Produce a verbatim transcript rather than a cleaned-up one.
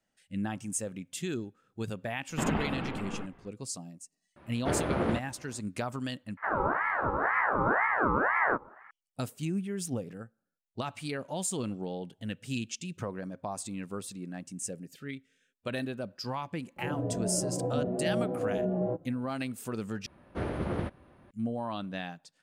in nineteen seventy-two with a bachelor's degree in education and political science, and he also got a master's in government and... A few years later, LaPierre also enrolled in a P H D program at Boston University in nineteen seventy-three, but ended up dropping out to assist a Democrat in running for the Virginia. More on that